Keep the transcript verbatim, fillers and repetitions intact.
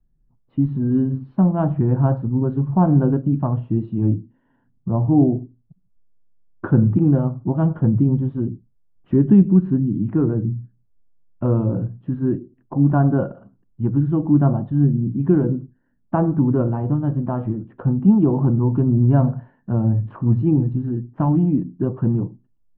其实上大学它只不过是换了个地方学习而已。然后肯定呢，我敢肯定就是绝对不止你一个人，呃，就是孤单的，也不是说孤单吧，就是你一个人单独的来到那间大学，肯定有很多跟你一样呃处境就是遭遇的朋友。